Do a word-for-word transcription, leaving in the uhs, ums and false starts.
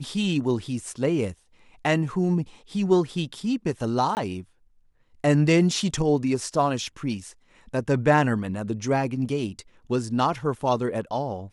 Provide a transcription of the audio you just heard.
he will he slayeth, and whom he will he keepeth alive. And then she told the astonished priest that the bannerman at the dragon gate was not her father at all,